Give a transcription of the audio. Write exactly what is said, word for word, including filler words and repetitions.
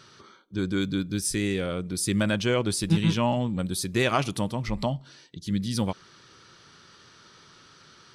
de de de, de ces euh, de ces managers, de ces dirigeants, mm-hmm. même de ces D R H de temps en temps que j'entends et qui me disent on va